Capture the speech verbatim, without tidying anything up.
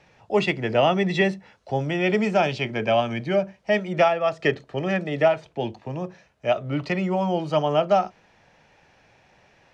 O şekilde devam edeceğiz. Kombinlerimiz de aynı şekilde devam ediyor. Hem ideal basket kuponu hem de ideal futbol kuponu. Ya, bültenin yoğun olduğu zamanlarda